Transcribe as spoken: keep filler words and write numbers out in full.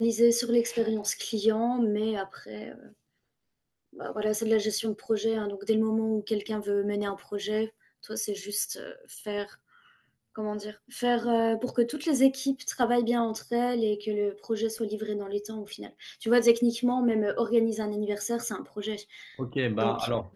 Misé sur l'expérience client, mais après, heu, bah, voilà, c'est de la gestion de projet, hein, donc dès le moment où quelqu'un veut mener un projet, toi, c'est juste, heu, faire comment dire? Faire, heu, pour que toutes les équipes travaillent bien entre elles et que le projet soit livré dans les temps au final. Tu vois, techniquement, même, heu, organiser un anniversaire, c'est un projet. OK, bah, donc alors